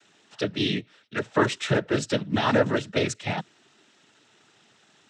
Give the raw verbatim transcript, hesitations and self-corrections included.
to be your first trip is to Mount Everest Base Camp.